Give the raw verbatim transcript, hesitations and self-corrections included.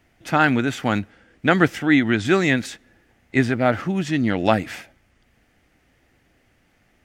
time with this one. Number three, resilience is about who's in your life.